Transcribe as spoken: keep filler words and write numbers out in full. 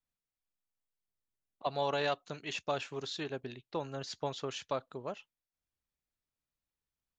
Ama oraya yaptığım iş başvurusuyla birlikte onların sponsorship hakkı var.